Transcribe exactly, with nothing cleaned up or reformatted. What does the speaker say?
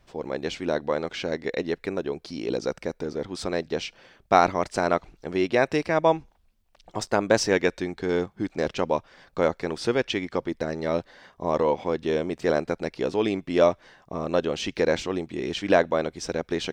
Forma egyes világbajnokság egyébként nagyon kiélezett kétezer-huszonegyes párharcának végjátékában. Aztán beszélgetünk Hüttner Csaba kajakkenu szövetségi kapitánnyal arról, hogy mit jelentett neki az olimpia, a nagyon sikeres olimpiai és világbajnoki szereplések